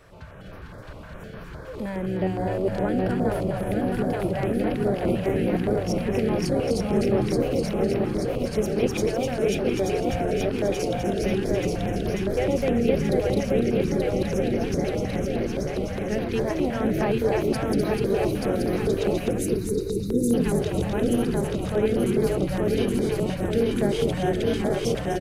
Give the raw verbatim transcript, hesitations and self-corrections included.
And uh, with one cup of milk you can grind it for any so you can also use just make sure here are the ingredients what you bring it you have taken around five grams of one cup of coriander, two brushes garlic.